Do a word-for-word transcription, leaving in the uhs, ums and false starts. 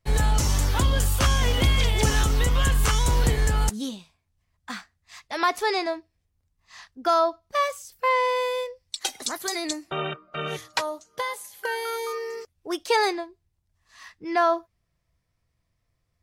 Yeah, uh, that my twin in them. Go best friend. That's my twin in them. Oh, best friend. We killing them. No.